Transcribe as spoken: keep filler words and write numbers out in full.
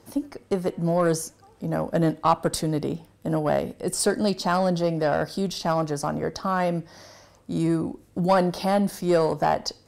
think of it more as, you know, an, an opportunity in a way. It's certainly challenging. There are huge challenges on your time. You, one can feel that